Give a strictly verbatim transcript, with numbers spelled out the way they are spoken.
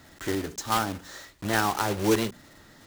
period of time. Now, I wouldn't